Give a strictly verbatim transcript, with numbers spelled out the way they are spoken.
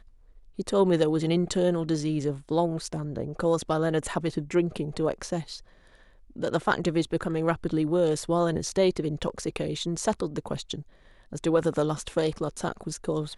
He told me there was an internal disease of long standing caused by Leonard's habit of drinking to excess, that the fact of his becoming rapidly worse while in a state of intoxication settled the question as to whether the last fatal attack was caused